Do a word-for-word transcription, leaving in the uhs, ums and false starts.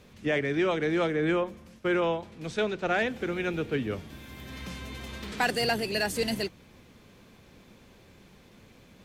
Y agredió, agredió, agredió. Pero no sé dónde estará él, pero mira dónde estoy yo. Parte de las declaraciones del